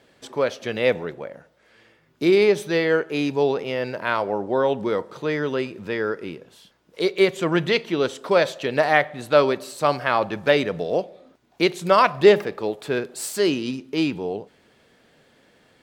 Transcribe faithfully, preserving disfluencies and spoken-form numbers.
This question everywhere. Is there evil in our world? Well, clearly there is. It's a ridiculous question to act as though it's somehow debatable. It's not difficult to see evil.